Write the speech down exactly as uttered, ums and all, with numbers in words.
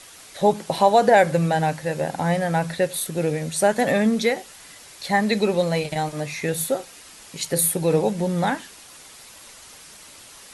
Top hava derdim ben akrebe. Aynen, akrep su grubuymuş. Zaten önce kendi grubunla iyi anlaşıyorsun. İşte su grubu bunlar.